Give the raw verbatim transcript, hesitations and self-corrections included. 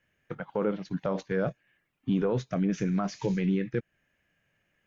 que mejores resultados te da. Y dos, también es el más conveniente